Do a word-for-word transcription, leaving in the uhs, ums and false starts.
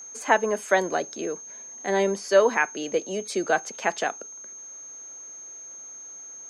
It's having a friend like you, and I am so happy that you two got to catch up.